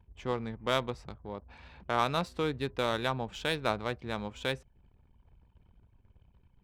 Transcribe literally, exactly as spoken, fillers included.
черных бебесах, вот. Она стоит где-то лямов шесть, да, давайте лямов шесть.